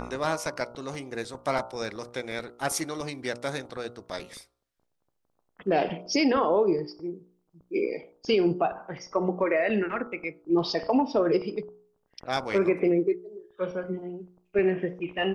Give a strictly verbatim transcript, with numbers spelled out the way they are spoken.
¿Dónde vas a sacar tú los ingresos para poderlos tener, así no los inviertas dentro de tu país? Claro, sí, no, obvio, sí. Eh, Sí, un pa- es como Corea del Norte, que no sé cómo sobrevive, Ah, porque bueno. tienen que tener cosas muy, pues necesitan